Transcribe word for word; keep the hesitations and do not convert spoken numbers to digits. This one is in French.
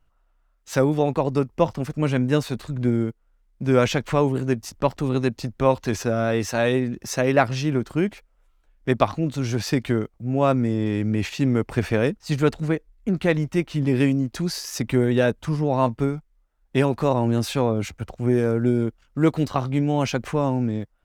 ça ouvre encore d'autres portes. En fait, moi, j'aime bien ce truc de, de à chaque fois ouvrir des petites portes, ouvrir des petites portes, et ça, et ça, ça élargit le truc. Mais par contre, je sais que moi, mes, mes films préférés, si je dois trouver une qualité qui les réunit tous, c'est qu'il y a toujours un peu, et encore, hein, bien sûr, je peux trouver le, le contre-argument à chaque fois, hein, mais